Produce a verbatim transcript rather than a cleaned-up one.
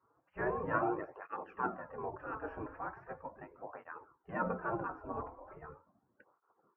Pyongyang ist die Hauptstadt der Demokratischen Volksrepublik Korea, eher bekannt als Nordkorea.